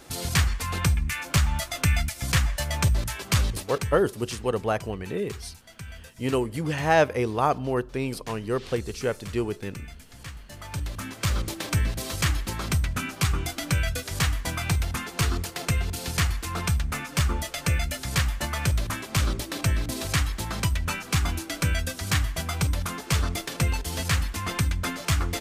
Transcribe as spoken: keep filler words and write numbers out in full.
Earth, which is what a black woman is. You know, you have a lot more things on your plate that you have to deal with than